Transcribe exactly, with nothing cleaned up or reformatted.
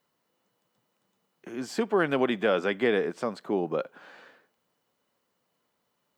he's super into what he does. I get it. It sounds cool, but